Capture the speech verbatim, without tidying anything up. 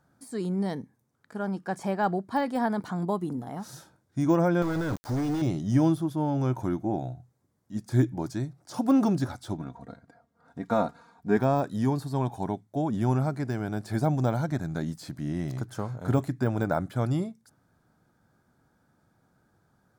수 있는, 그러니까 제가 못 팔게 하는 방법이 있나요? 이걸 하려면은 부인이 이혼 소송을 걸고 이 되, 뭐지 처분금지 가처분을 걸어야 돼요. 그러니까 내가 이혼 소송을 걸었고 이혼을 하게 되면은 재산 분할을 하게 된다, 이 집이. 그렇죠. 그렇기 때문에 남편이